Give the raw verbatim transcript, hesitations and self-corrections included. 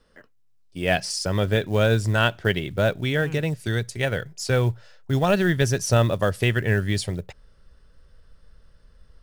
Yes, some of it was not pretty, but we are mm. getting through it together. So we wanted to revisit some of our favorite interviews from the past.